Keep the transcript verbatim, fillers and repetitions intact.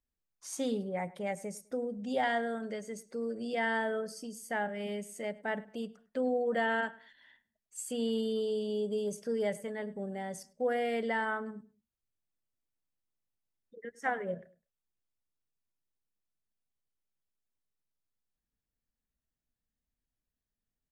Sí, a qué has estudiado, dónde has estudiado, si sabes eh, partitura, si estudiaste en alguna escuela. Quiero saber.